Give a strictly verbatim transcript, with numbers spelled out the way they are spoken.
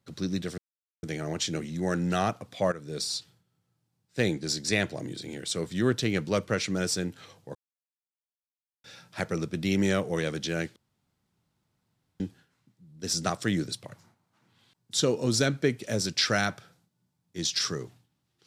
completely different thing. I want you to know you are not a part of this thing, this example I'm using here. So if you were taking a blood pressure medicine or hyperlipidemia, or you have a genetic, this is not for you, this part. So Ozempic as a trap is true.